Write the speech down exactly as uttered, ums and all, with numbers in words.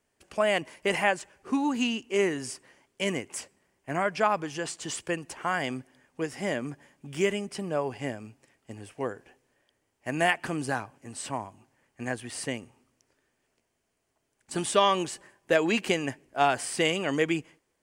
plan. It has who he is in it. And our job is just to spend time with him, getting to know him in his word. And that comes out in song and as we sing. Some songs that we can uh, sing, or maybe